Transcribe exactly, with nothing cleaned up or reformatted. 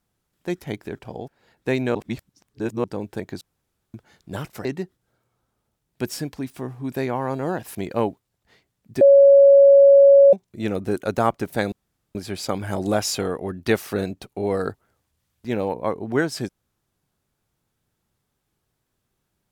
They take their toll. They know they don't think is not for it, but simply for who they are on earth. Me, oh, you know, the adoptive families are somehow lesser or different, or, you know, where's his